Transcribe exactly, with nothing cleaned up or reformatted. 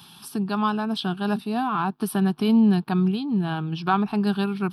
بس الجامعة اللي أنا شغّالة فيها قعدت سنتين كاملين مش باعمل حاجة غير